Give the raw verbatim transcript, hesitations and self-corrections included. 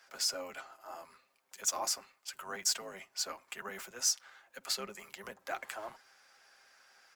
episode. Um, it's awesome. It's a great story. So get ready for this episode of the engearment dot com.